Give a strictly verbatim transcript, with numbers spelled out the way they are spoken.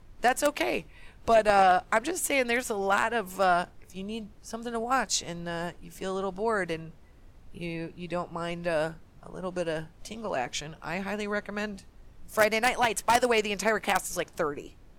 that's okay. But uh, I'm just saying there's a lot of, uh, if you need something to watch and uh, you feel a little bored and you you don't mind uh, a little bit of tingle action, I highly recommend Friday Night Lights. By the way, the entire cast is like thirty.